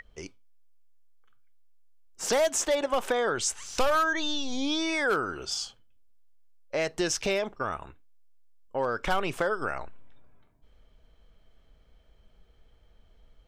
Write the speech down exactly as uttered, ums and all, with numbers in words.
Sad state of affairs. thirty years at this campground or county fairground.